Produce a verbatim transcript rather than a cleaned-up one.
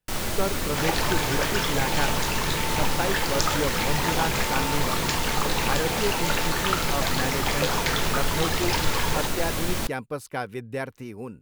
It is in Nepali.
उत्तर प्रदेशको मिरपुर इलाकामा सत्ताइस वर्षीय मन्जुनाथ सान्नु भारतीय इन्स्टिच्युट अफ म्यानेजमेन्ट लखनऊको अत्याधुनिक क्याम्पसका विद्यार्थी हुन्।